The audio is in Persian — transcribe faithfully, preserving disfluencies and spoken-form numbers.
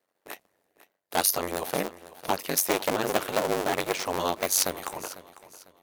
داستامینوفل پادکستیه که من داخل اون برای شما قصه میخونم.